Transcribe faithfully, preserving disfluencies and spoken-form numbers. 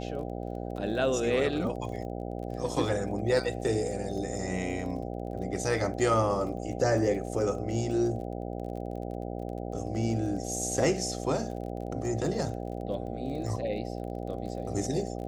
techo, al lado sí, de bueno, él. Ojo que, ojo que en el mundial este, en el, eh, en el que sale campeón Italia, que fue dos mil dos mil seis, ¿fue? ¿Campeón Italia? dos mil seis. No. ¿dos mil seis?